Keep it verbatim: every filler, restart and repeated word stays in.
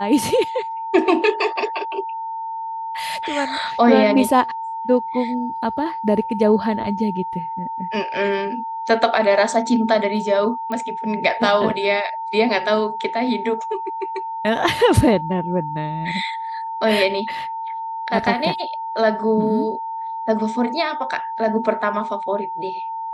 sih. Cuman, Oh cuman iya bisa gitu. dukung apa dari kejauhan aja gitu. Mm-mm. Tetap ada rasa cinta dari jauh meskipun nggak tahu dia dia nggak tahu kita hidup. Benar-benar. Oh iya nih, Apa kakak nih Kak? lagu Mm-mm. lagu favoritnya apa kak? Lagu pertama favorit deh.